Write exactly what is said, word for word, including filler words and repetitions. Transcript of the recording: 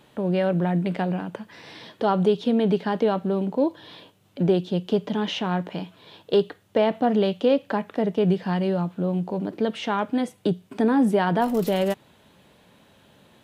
हो गया और ब्लड निकल रहा था। तो आप देखिए, मैं दिखाती हूँ आप लोगों को, देखिए कितना शार्प है। एक पेपर लेके कट करके दिखा रही हूँ आप लोगों को, मतलब शार्पनेस इतना ज़्यादा हो जाएगा।